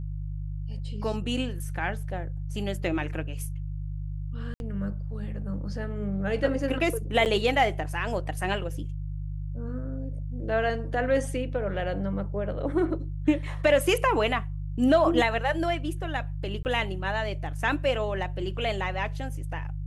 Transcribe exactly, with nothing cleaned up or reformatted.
Qué Con chis. Bill Skarsgård, si no estoy mal, creo que es. Ay, no me acuerdo. O sea, mm, ahorita me dices Creo que es nombres. La leyenda de Tarzán o Tarzán algo así. Ay, la verdad, tal vez sí, pero la verdad no me acuerdo. Pero sí está buena. No, la verdad no he visto la película animada de Tarzán, pero la película en live action sí está